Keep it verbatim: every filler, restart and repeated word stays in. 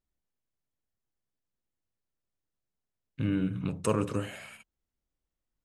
امم مضطر تروح.